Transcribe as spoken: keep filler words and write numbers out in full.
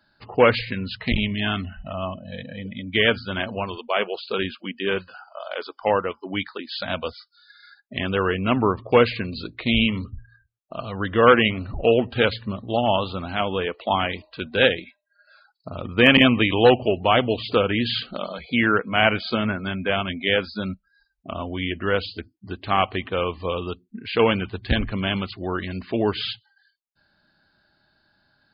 questions came in uh, in, in Gadsden at one of the Bible studies we did uh, as a part of the weekly Sabbath. And there were a number of questions that came uh, regarding Old Testament laws and how they apply today. Uh, then in the local Bible studies uh, here at Madison and then down in Gadsden, uh, we addressed the, the topic of uh, the, showing that the Ten Commandments were in force